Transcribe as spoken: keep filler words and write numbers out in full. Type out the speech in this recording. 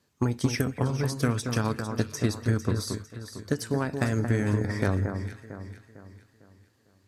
My teacher always throws chalk at his pupils. That's why I am wearing a helmet.